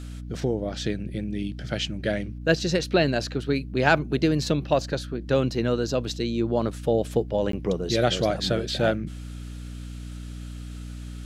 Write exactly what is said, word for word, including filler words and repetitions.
the four of us in in the professional game. Let's just explain this, because we we haven't we do in some podcasts, we don't in others. Obviously, you're one of four footballing brothers. Yeah, that's right. So it's um